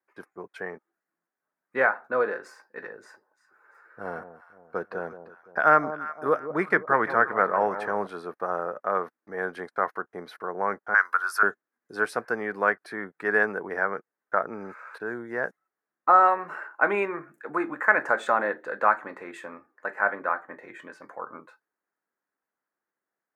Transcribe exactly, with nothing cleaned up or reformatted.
difficult change. Yeah, no, it is. It is. Uh, but um, um, we could probably talk about all the challenges of uh, of managing software teams for a long time. But is there is there something you'd like to get in that we haven't gotten to yet? Um, I mean, we, we kind of touched on it. Uh, documentation, like having documentation, is important.